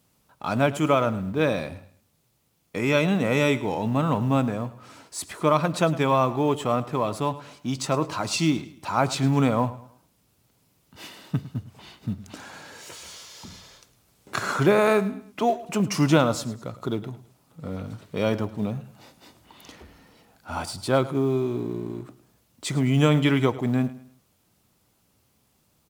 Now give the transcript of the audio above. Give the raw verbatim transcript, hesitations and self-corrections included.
안 할 줄 알았는데 에이아이는 에이아이고 엄마는 엄마네요. 스피커랑 한참 대화하고 저한테 와서 이 차로 다시 다 질문해요. 그래도 좀 줄지 않았습니까? 그래도 에이아이 덕분에. 아 진짜 그 지금 유년기를 겪고 있는